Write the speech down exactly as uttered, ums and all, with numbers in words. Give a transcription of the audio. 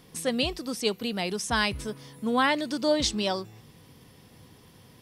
lançamento do seu primeiro site no ano de dois mil.